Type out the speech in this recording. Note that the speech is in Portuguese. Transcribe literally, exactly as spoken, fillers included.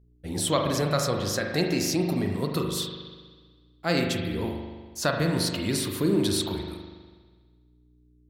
Em sua apresentação de setenta e cinco minutos, a H B O, sabemos que isso foi um descuido.